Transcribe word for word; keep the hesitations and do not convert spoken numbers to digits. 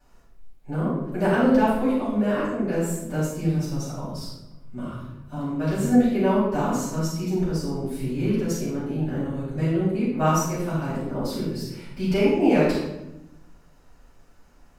Ne? Und der andere darf ruhig auch merken, dass dass dir das was ausmacht. Ähm, weil das ist nämlich genau das, was diesen Personen fehlt, dass jemand ihnen eine Rückmeldung gibt, was ihr Verhalten auslöst. Die denken ja